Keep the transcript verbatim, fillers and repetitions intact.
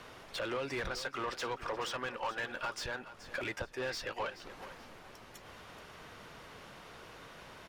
Txaloaldi errazak lortzeko proposamen honen atzean kalitatea zegoen.